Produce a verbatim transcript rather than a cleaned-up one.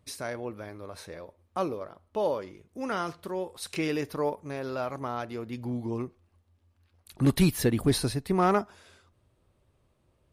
sta evolvendo la S E O. Allora, poi un altro scheletro nell'armadio di Google. Notizia di questa settimana: